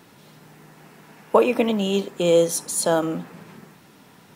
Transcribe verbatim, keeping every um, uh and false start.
What you're going to need is some